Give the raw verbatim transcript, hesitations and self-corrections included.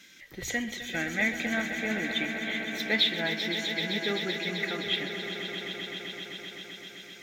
The Center for American Archaeology specializes in Middle Wiccan culture.